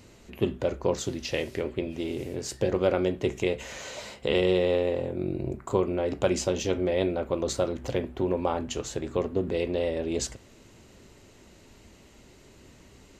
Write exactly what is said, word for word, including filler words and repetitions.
tutto il percorso di Champion, quindi spero veramente che eh, con il Paris Saint-Germain, quando sarà il trentuno maggio, se ricordo bene, riesca